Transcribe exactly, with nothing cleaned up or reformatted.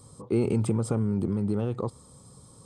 ايه انت مثلا من من دماغك اصلا؟